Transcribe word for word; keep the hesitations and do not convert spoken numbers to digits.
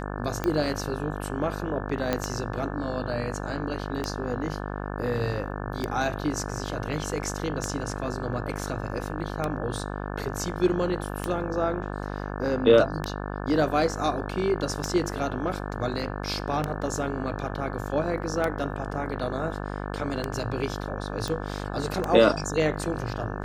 was ihr da jetzt versucht zu machen, ob ihr da jetzt diese Brandmauer da jetzt einbrechen lässt oder nicht. Äh, die AfD ist gesichert rechtsextrem, dass die das quasi nochmal extra veröffentlicht haben. Aus Prinzip würde man jetzt sozusagen sagen. Ähm, ja. Damit jeder weiß, ah, okay, das, was ihr jetzt gerade macht, weil der Spahn hat das, sagen wir mal, ein paar Tage vorher gesagt, dann ein paar Tage danach kam ja dann dieser Bericht raus, weißt du? Also kann auch ja. als Reaktion verstanden